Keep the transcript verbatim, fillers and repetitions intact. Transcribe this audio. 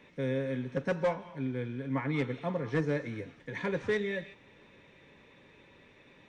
لتتبع المعنية بالأمر جزائيا. الحالة الثانية